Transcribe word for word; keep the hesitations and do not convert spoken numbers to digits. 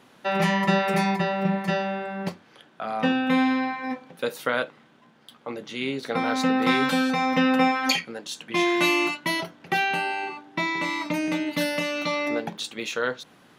Um, fifth fret on the G is going to match the B, and then just to be sure, and then just to be sure.